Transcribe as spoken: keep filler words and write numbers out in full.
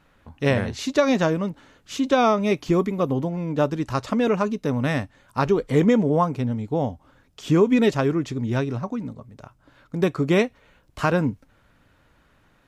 예, 네. 시장의 자유는 시장의 기업인과 노동자들이 다 참여를 하기 때문에 아주 애매모호한 개념이고 기업인의 자유를 지금 이야기를 하고 있는 겁니다. 근데 그게 다른